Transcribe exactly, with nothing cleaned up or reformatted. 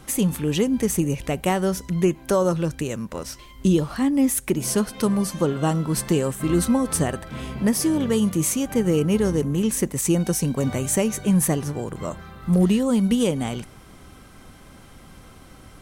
influyentes y destacados de todos los tiempos. Johannes Chrysostomos Wolfgangus Theophilus Mozart nació el veintisiete de enero de mil setecientos cincuenta y seis en Salzburgo. Murió en Viena el